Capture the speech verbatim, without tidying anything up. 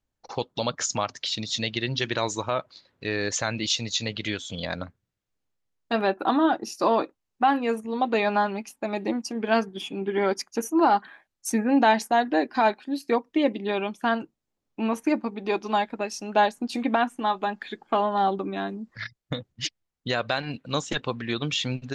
kodlama kısmı artık işin içine girince biraz daha e, sen de işin içine giriyorsun yani. Evet ama işte o ben yazılıma da yönelmek istemediğim için biraz düşündürüyor açıkçası da sizin derslerde kalkülüs yok diye biliyorum. Sen nasıl yapabiliyordun arkadaşının dersini? Çünkü ben sınavdan kırık falan aldım yani. Ya ben nasıl yapabiliyordum? Şimdi